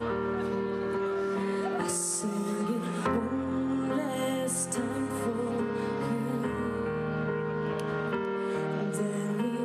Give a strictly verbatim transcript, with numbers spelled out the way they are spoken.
I sing it one last time for